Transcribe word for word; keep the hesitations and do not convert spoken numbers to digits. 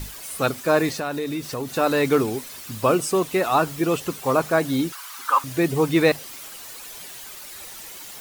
ಸರ್ಕಾರಿ ಶಾಲೆಯಲ್ಲಿ ಶೌಚಾಲಯಗಳು ಬಳಸೋಕೆ ಆಗ್ದಿರೋಷ್ಟು ಕೊಳಕಾಗಿ ಗಬ್ಬೆದ್ ಹೋಗಿವೆ.